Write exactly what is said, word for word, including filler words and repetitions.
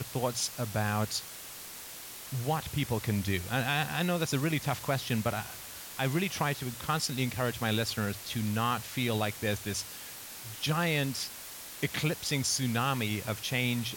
thoughts about what people can do. And I, I know that's a really tough question, but I, I really try to constantly encourage my listeners to not feel like there's this giant eclipsing tsunami of change